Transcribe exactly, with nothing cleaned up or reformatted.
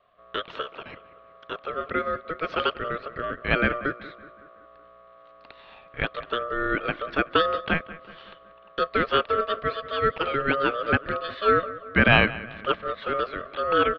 etcétera. Este es un producto que se le conoce como el Airbus. Aquí tengo la ficha técnica. Entonces, otro dispositivo que le voy a añadir la petición para que funcione su primero.